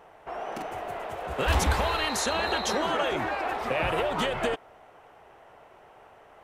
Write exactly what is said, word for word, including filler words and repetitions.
That's caught inside the twenty. And he'll get this.